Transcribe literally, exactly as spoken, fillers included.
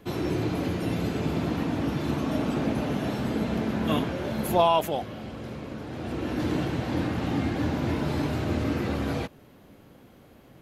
嗯，负二负。